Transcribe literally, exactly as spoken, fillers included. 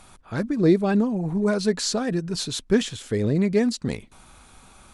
I believe I know who has excited the suspicious feeling against me.